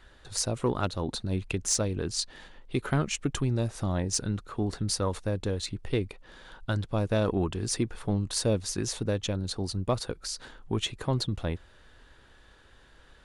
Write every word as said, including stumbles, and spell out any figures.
of several adult naked sailors. He crouched between their thighs and called himself their dirty pig, and by their orders he performed services for their genitals and buttocks, which he contemplated.